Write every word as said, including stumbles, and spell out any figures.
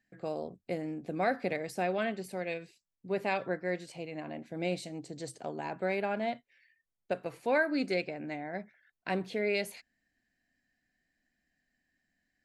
in the marketer. So I wanted to sort of, without regurgitating that information, to just elaborate on it. But before we dig in there, I'm curious